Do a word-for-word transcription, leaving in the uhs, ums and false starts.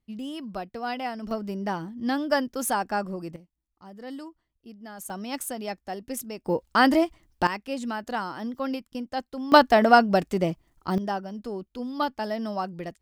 ಇಡೀ ಬಟ್ವಾಡೆ ಅನುಭವ್‌ದಿಂದ ನಂಗಂತೂ ಸಾಕಾಗ್ಹೋಗಿದೆ, ಅದ್ರಲ್ಲೂ ಇದ್ನ ಸಮಯಕ್ ಸರ್ಯಾಗ್ ತಲ್ಪಿಸ್ಬೇಕು ಆದ್ರೆ ಪ್ಯಾಕೇಜ್ ಮಾತ್ರ ಅನ್ಕೊಂಡಿದ್ಕಿಂತ ತುಂಬಾ ತಡವಾಗ್ ಬರ್ತಿದೆ ಅಂದಾಗಂತೂ ತುಂಬಾ ತಲೆನೋವಾಗ್ಬಿಡತ್ತೆ.